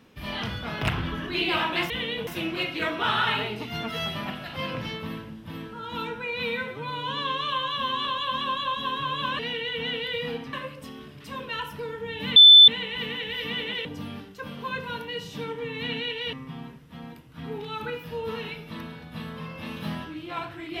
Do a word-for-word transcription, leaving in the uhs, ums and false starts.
We are messing with your mind. Are we right to masquerade, to put on this charade? Who are we fooling? We are creating.